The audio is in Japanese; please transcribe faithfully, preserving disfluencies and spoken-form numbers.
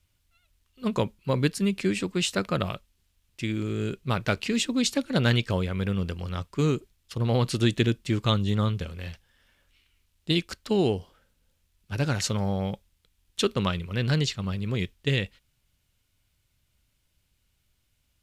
なんかまあ別に休職したからっていう、まあだ休職したから何かをやめるのでもなく、そのまま続いてるっていう感じなんだよね。でいくと、まあ、だからそのちょっと前にもね、何日か前にも言って、